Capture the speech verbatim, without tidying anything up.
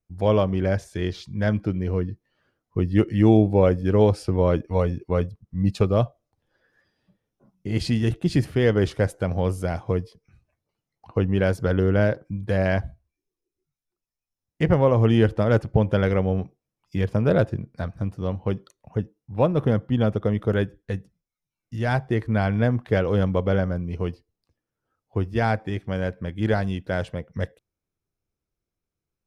valami lesz, és nem tudni, hogy, hogy jó vagy rossz, vagy, vagy, vagy micsoda. És így egy kicsit félve is kezdtem hozzá, hogy, hogy mi lesz belőle, de éppen valahol írtam, lehet, hogy pont Telegramon írtam, de lehet, hogy nem, nem tudom, hogy, hogy vannak olyan pillanatok, amikor egy, egy játéknál nem kell olyanba belemenni, hogy, hogy játékmenet, meg irányítás, meg, meg